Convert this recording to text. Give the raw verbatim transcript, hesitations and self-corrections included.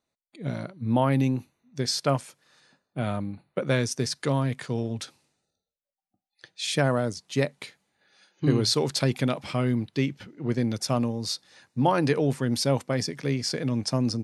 uh, mining this stuff. Um, but there's this guy called Sharaz Jek, who hmm. was sort of taken up home deep within the tunnels, mined it all for himself, basically, sitting on tons and